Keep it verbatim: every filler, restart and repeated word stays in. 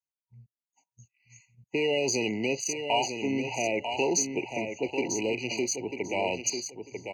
Heroes and myths often had close but conflicted relationships with the gods.